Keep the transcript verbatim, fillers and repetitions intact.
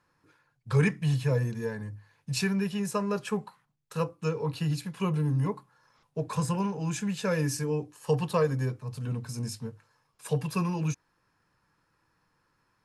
Garip bir hikayeydi yani. İçerindeki insanlar çok tatlı, okey, hiçbir problemim yok. O kasabanın oluşum hikayesi, o Faputa'ydı diye hatırlıyorum kızın ismi. Faputa'nın oluşum